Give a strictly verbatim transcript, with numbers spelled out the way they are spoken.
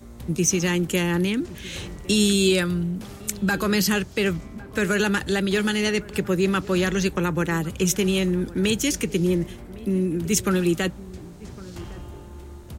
vint-i-sis anys que anem, i va començar per, per veure la, la millor manera de, que podíem apoyar-los i col·laborar. Ells tenien metges que tenien disponibilitat